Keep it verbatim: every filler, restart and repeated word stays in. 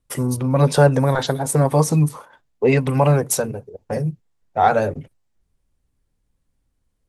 بالمره نشغل دماغنا عشان حاسس انها فاصل، وايه بالمره نتسلى كده، فاهم؟ تعالى.